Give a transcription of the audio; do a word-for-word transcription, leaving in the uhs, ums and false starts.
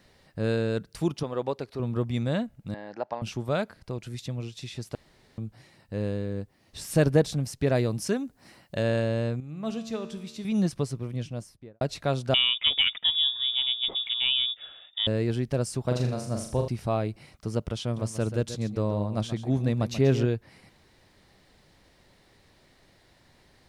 twórczą robotę, którą robimy dla planszówek, to oczywiście możecie się stać serdecznym wspierającym. Możecie oczywiście w inny sposób również nas wspierać. Każda Jeżeli teraz słuchacie nas na Spotify, to zapraszam Was serdecznie do naszej głównej macierzy.